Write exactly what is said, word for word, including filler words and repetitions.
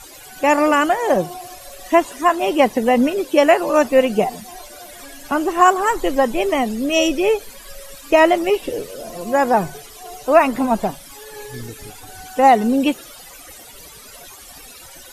yaralanıb, xəstəxanaya gətirilər, milisiyələr ona görə gəlir. Ancaq hal-hazırda deməm, meydi gəlinmiş rada, o enkamata. Bəli, Mingəçevir.